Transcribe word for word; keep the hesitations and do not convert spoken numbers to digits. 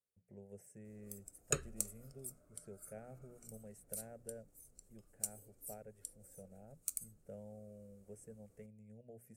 Você está dirigindo o seu carro numa estrada e o carro para de funcionar, então você não tem nenhuma oficina